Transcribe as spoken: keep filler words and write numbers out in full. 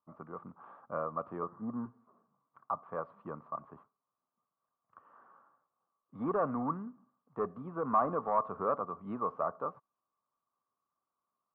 zu dürfen. Äh, Matthäus sieben, ab Vers vierundzwanzig. Jeder nun, der diese meine Worte hört, also Jesus sagt das,